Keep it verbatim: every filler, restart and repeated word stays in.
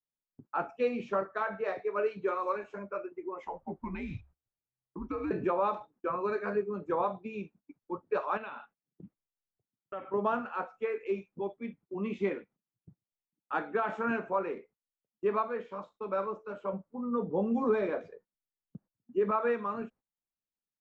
আজকে এই সরকার যে একেবারেই জনগণের সঙ্গে তাদের যে কোনো সম্পর্ক নেই, তাদের জবাব জনগণের কাছে কোনো জবাব দিয়ে করতে হয় না, তার প্রমাণ আজকের এই কোভিড উনিশের আগ্রাসনের ফলে যেভাবে স্বাস্থ্য ব্যবস্থা সম্পূর্ণ ভঙ্গুর হয়ে গেছে, যেভাবে মানুষ